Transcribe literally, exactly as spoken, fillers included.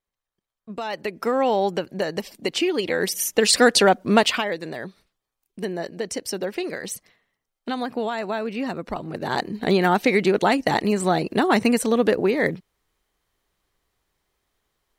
but the girl, the, the the the cheerleaders, their skirts are up much higher than their than the, the tips of their fingers. And I'm like, well, why why would you have a problem with that? You know, I figured you would like that. And he's like, no, I think it's a little bit weird.